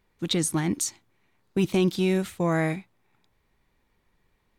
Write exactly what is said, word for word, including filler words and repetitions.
which is Lent. We thank you for